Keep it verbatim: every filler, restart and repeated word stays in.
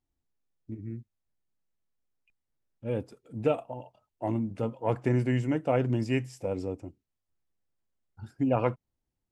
Hı hı. Evet. De, a- anı- da- Akdeniz'de yüzmek de ayrı meziyet ister zaten. Ya